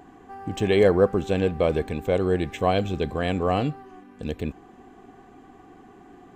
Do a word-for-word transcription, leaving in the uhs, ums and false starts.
who today are represented by the Confederated Tribes of the Grand Ronde and the Con